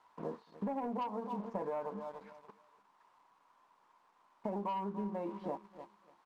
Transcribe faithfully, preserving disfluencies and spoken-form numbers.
Bir Hangover'ı çok seviyorum. Hangover bir ve iki.